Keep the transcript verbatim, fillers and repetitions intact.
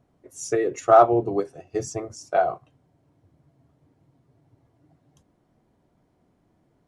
Say it traveled with a hissing sound.